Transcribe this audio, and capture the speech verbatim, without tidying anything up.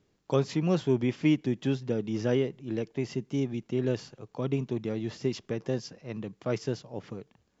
consumers will be free to choose the desired electricity retailers according to their usage patterns and the prices offered